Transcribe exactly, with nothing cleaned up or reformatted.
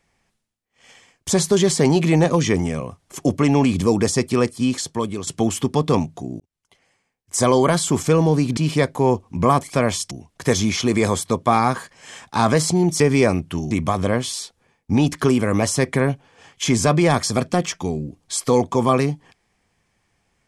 Přestože se nikdy neoženil, v uplynulých dvou desetiletích splodil spoustu potomků. Celou rasu filmových dých jako Bloodthirstů, kteří šli v jeho stopách, a ve snímce deviantů The Brothers, Meat Cleaver Massacre či Zabiják s vrtačkou stolkovali